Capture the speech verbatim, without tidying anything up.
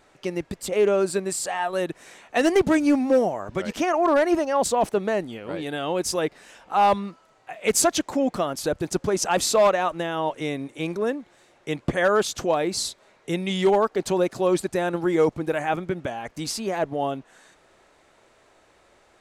and the potatoes and the salad, and then they bring you more. But right. you can't order anything else off the menu, right. you know? It's like, um, it's such a cool concept. It's a place, I've saw it out now in England, in Paris twice, in New York until they closed it down and reopened it. I haven't been back. D C had one.